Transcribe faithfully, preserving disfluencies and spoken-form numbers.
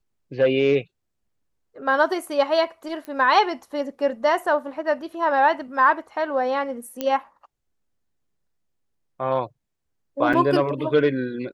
زي ايه؟ مناطق سياحية كتير، في معابد في الكرداسة وفي الحتت دي فيها معابد معابد حلوة يعني للسياحة. اه. وعندنا وممكن برضو تروح. غير